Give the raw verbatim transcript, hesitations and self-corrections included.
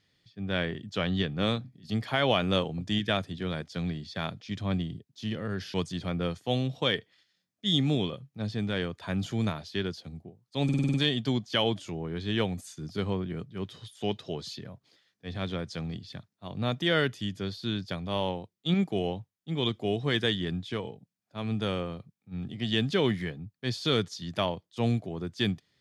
现在一转眼呢，已经开完了。我们第一大题就来整理一下 G 二十 G 二十集团的峰会闭幕了。那现在有谈出哪些的成果？中间一度焦灼，有些用词最后有有所妥协哦。等一下就来整理一下。好，那第二题则是讲到英国，英国的国会在研究他们的嗯一个研究员被涉及到中国的间谍